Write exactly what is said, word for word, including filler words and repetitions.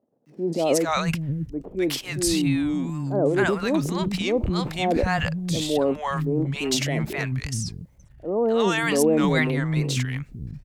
He's got, he's like, got, like the kids, the kids who, who I don't know, like, Lil Peep, Lil Peep had a, a more, more mainstream fan base. Lil Aaron is nowhere near mainstream.